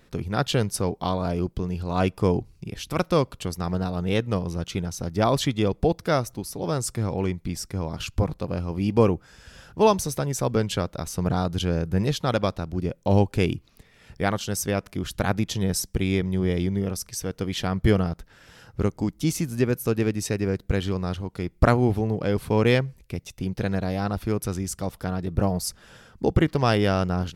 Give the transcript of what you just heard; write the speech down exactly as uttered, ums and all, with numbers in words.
to ich nadšencov, ale aj úplných lajkov. Je štvrtok, čo znamená len jedno, začína sa ďalší diel podcastu Slovenského olympijského a športového výboru. Volám sa Stanislav Benčat a som rád, že dnešná debata bude o hokeji. Vianočné sviatky už tradične spríjemňuje juniorský svetový šampionát. V roku devätnásťstodeväťdesiatdeväť prežil náš hokej prvú vlnu eufórie, keď tým trénera Jána Filca získal v Kanade bronz. Bol pritom aj náš